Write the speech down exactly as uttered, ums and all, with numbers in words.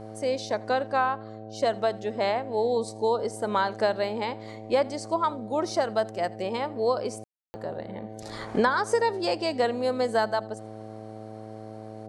से शक्कर का शरबत जो है वो उसको इस्तेमाल कर रहे हैं, या जिसको हम गुड़ शरबत कहते हैं वो इस्तेमाल कर रहे हैं। ना सिर्फ ये कि गर्मियों में ज़्यादा